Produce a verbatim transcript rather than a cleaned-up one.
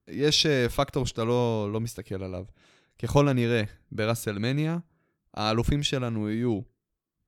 יש פקטור שאתה לא, לא מסתכל עליו. ככל הנראה, ברסלמניה, האלופים שלנו יהיו